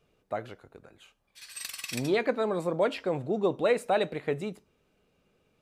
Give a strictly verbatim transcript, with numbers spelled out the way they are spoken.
Так же, как и дальше. Некоторым разработчикам в Google Play стали приходить